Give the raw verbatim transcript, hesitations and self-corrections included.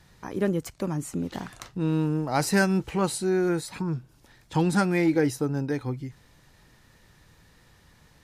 이런 예측도 많습니다. 음, 아세안 플러스 삼 정상회의가 있었는데 거기